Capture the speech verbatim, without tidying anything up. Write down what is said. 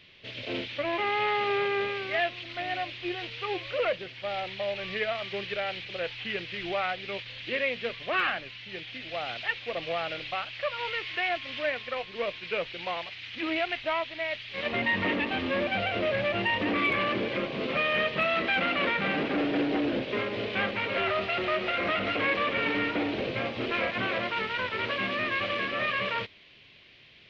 Yes, man, I'm feeling so good this fine morning here. I'm going to get out in some of that T N T wine. You know, it ain't just wine, it's T N T wine. That's what I'm whining about. Come on, let's dance and dance. Get off the rusty dusty, mama. You hear me talking that?